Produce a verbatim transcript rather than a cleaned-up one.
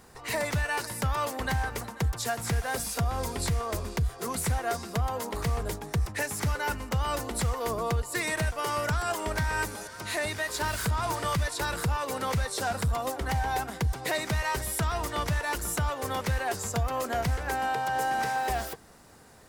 هی برقصانم چتر دستاتو رو سرم با کنم حس کنم با تو زیر بارانم هی بچرخان و بچرخان و بچرخانم هی برقصان و برقصان و برقصانم